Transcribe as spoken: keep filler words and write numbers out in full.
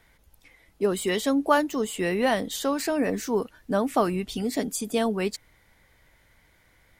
有学生关注学院收生人数能否于评审期间维持。